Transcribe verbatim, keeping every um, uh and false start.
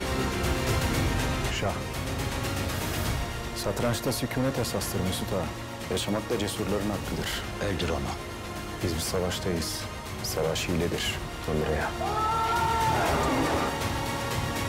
Şah. Satrançta sükunet esastır Mesut Ağa. Yaşamak da cesurların hakkıdır. Öldür onu. Biz bir savaştayız. Savaş hiledir. Tolere ya.